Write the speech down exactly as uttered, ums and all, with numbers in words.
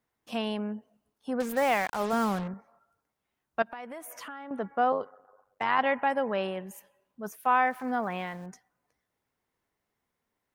came, he was there alone. But by this time the boat, battered by the waves, was far from the land.